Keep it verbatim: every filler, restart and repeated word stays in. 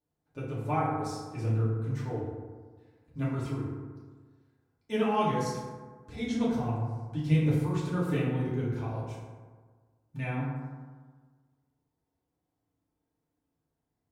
that the virus is under control. Number three, in August, Paige McConnell became the first in her family to go to college. Now,